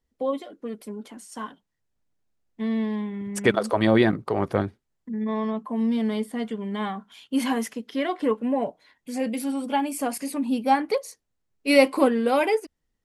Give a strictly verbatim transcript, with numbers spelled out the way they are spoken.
pollo, el pollo tiene mucha sal. Es que no has Mm, comido bien, como tal. no, no he comido, no he desayunado. ¿Y sabes qué quiero? Quiero como, ¿tú has visto esos granizados que son gigantes? Y de colores.